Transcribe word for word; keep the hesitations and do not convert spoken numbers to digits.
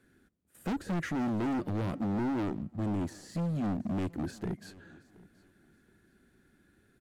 folks actually learn a lot more when they see you make mistakes.